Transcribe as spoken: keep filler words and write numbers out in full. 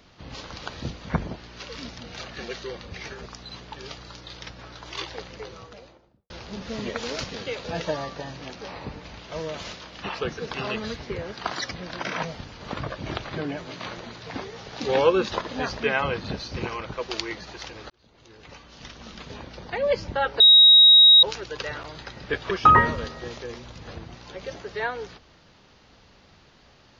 Let go of my shirt. Yeah. That's all right then. Oh, well. Looks like a Phoenix. No network. Well, all this, this down is just, you know, in a couple of weeks, just going to disappear. I always thought that over the down. They push it out, I think. And, and I guess the down